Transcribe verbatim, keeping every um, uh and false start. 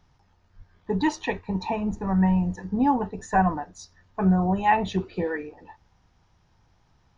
The district contains the remains of Neolithic settlements from the Liangzhu period.